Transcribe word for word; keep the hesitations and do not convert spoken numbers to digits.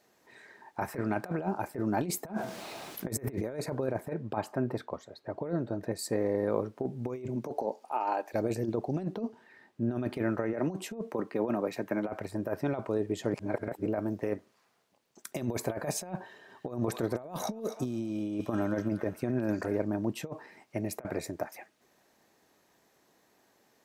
hacer una tabla, hacer una lista, es decir, que vais a poder hacer bastantes cosas, ¿de acuerdo? Entonces eh, os voy a ir un poco a través del documento, no me quiero enrollar mucho porque, bueno, vais a tener la presentación, la podéis visualizar tranquilamente en vuestra casa o en vuestro trabajo y, bueno, no es mi intención enrollarme mucho en esta presentación.